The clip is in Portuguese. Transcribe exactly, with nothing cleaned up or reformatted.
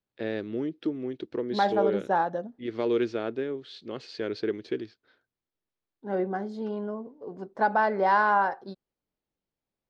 É muito, muito Mais promissora valorizada, né? e valorizada, eu s nossa senhora, eu seria muito feliz. Eu imagino, eu vou trabalhar e